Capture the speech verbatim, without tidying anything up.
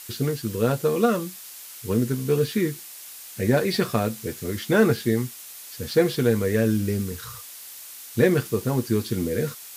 ראשונים של בריאת העולם, רואים את זה בבראשית, היה איש אחד, בעצם היו שני אנשים, שהשם שלהם היה למך. למך זה אותם אותיות של מלך,